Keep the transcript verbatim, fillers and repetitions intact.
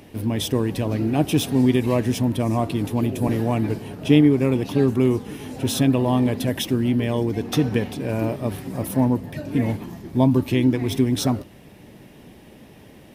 of my storytelling, not just when we did Rogers Hometown Hockey in twenty twenty-one, but Jamie would, out of the clear blue, just send along a text or email with a tidbit uh, of a former, you know, Lumber King that was doing something.